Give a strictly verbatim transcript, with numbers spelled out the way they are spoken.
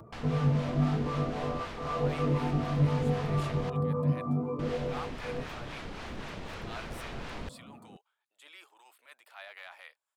کام کرنے والی کاؤنسلوں کو جلی حروف میں دکھایا گیا ہے۔